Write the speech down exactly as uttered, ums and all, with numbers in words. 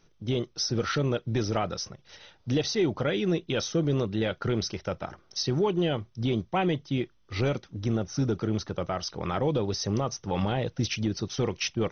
День совершенно безрадостный для всей Украины и особенно для крымских татар. Сегодня день памяти жертв геноцида крымско-татарского народа восемнадцатого мая тысяча девятьсот сорок четвёртого